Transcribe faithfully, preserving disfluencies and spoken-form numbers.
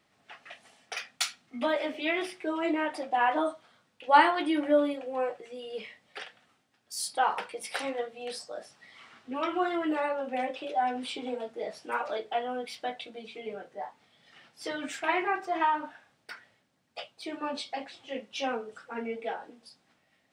But if you're just going out to battle, why would you really want the stock? It's kind of useless. Normally when I have a barricade, I'm shooting like this. Not like, I don't expect to be shooting like that. So try not to have too much extra junk on your guns.